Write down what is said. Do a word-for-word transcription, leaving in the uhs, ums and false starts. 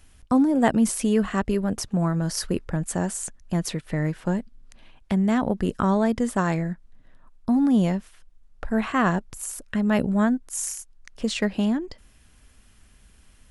"Only let me see you happy once more, most sweet princess," answered Fairyfoot, "and that will be all I desire. Only if, perhaps, I might once kiss your hand?"